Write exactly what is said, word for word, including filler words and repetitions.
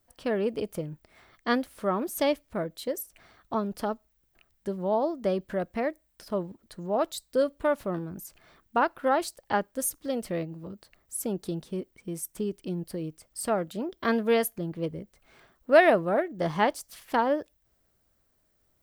carried it in, and from safe perches on top the wall they prepared to, to watch the performance. Buck rushed at the splintering wood, sinking his teeth into it, surging and wrestling with it. Wherever the hatchet fell